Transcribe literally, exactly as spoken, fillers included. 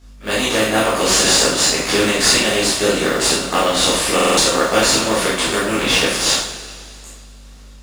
Many dynamical systems, including Sinhalese billiards and Alonso flows, are isomorphic to Bernoulli shifts.